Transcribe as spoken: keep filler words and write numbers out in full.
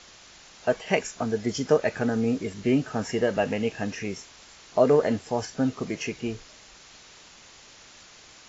A tax on the digital economy is being considered by many countries, although enforcement could be tricky.